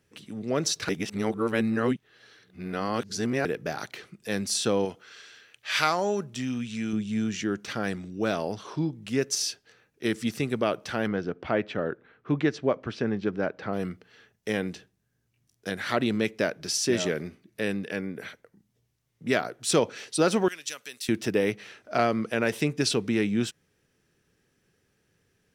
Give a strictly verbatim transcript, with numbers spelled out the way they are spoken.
once tages no it back. And so how do you use your time well? Who gets, if you think about time as a pie chart, who gets what percentage of that time, and and how do you make that decision? Yeah. And and yeah, so so that's what we're going to jump into today. Um, and I think this will be a useful